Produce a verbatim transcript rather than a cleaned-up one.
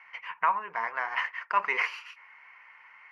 nói với bạn là có việc.